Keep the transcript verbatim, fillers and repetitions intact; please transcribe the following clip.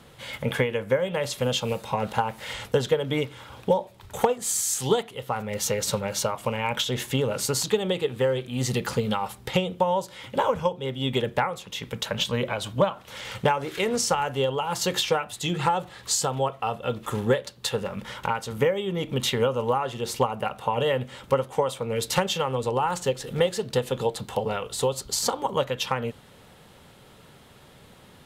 and create a very nice finish on the pod pack. There's going to be, well, quite slick, if I may say so myself, when I actually feel it. So this is going to make it very easy to clean off paintballs, and I would hope maybe you get a bounce or two potentially as well. Now the inside, the elastic straps do have somewhat of a grit to them. Uh, it's a very unique material that allows you to slide that pod in, but of course when there's tension on those elastics, it makes it difficult to pull out. So it's somewhat like a Chinese